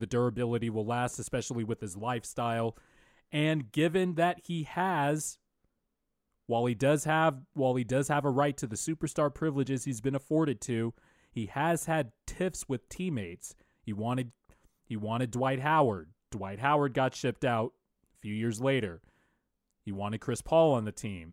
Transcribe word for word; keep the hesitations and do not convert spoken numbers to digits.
the durability will last, especially with his lifestyle. And given that he has, while he does have, while he does have a right to the superstar privileges he's been afforded to, he has had tiffs with teammates. He wanted, he wanted Dwight Howard. Dwight Howard got shipped out a few years later. He wanted Chris Paul on the team.